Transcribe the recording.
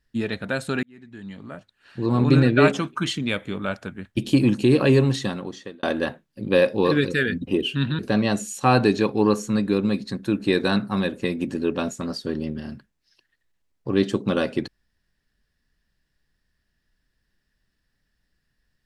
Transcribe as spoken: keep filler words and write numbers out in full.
bir yere kadar. Sonra geri dönüyorlar. O zaman bir Onu daha nevi çok kışın yapıyorlar tabii. iki ülkeyi ayırmış yani o şelale ve o e, Evet, evet. Hı nehir. hı. Yani sadece orasını görmek için Türkiye'den Amerika'ya gidilir, ben sana söyleyeyim yani. Orayı çok merak ediyorum.